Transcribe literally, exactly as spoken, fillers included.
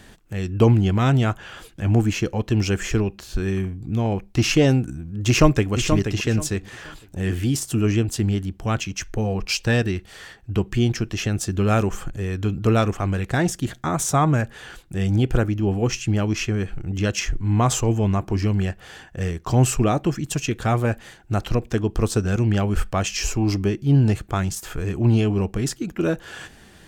domniemania. Mówi się o tym, że wśród no, tysię... dziesiątek właściwie dziesiątek, tysięcy dziesiątek. wiz cudzoziemcy mieli płacić po cztery do pięciu tysięcy dolarów, do, dolarów amerykańskich, a same nieprawidłowości miały się dziać masowo na poziomie konsulatów i co ciekawe, na trop tego procederu miały wpaść służby innych państw Unii Europejskiej, które